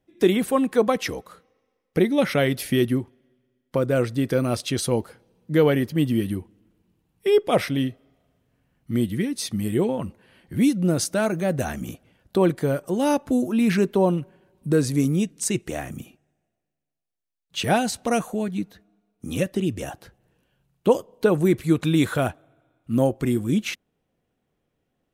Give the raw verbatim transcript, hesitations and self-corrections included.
Трифон Кабачок приглашает Федю. «Подожди ты нас часок», — говорит медведю. И пошли. Медведь смирен, видно, стар годами, только лапу лижет он, да звенит цепями. Час проходит, нет ребят. Тот-то выпьют лихо, но привычно.